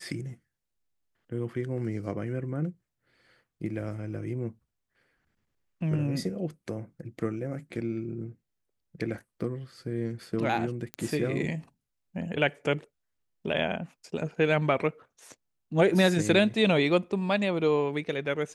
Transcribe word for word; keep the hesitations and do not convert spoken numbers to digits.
cine. Luego fui con mi papá y mi hermano y la, la vimos. Pero a mí Mm, sí me gustó. El problema es que el, el actor se, se ah, volvió un sí. desquiciado. eh, El actor la, se la, se la embarró. Oye, mira, Sí. sinceramente yo no vi Quantum Mania, pero vi caleta de